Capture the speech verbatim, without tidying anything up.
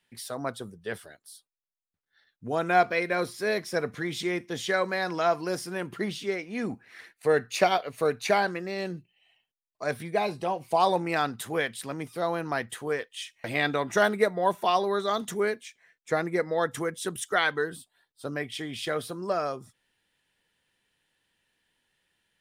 makes so much of the difference. One up eight oh six said, appreciate the show, man. Love listening. Appreciate you for ch- for chiming in. If you guys don't follow me on Twitch, let me throw in my Twitch handle. I'm trying to get more followers on Twitch, trying to get more Twitch subscribers. So make sure you show some love.